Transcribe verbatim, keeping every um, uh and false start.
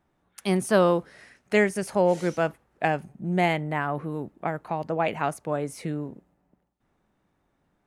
And so there's this whole group of, of men now who are called the White House Boys, who